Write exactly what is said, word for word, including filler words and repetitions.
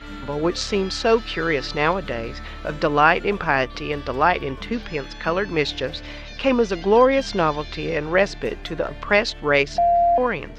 which seems so curious nowadays, of delight in piety and delight in twopence-colored mischiefs, came as a glorious novelty and respite to the oppressed race of Victorians.